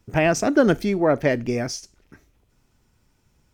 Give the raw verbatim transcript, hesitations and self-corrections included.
past. I've done a few where I've had guests.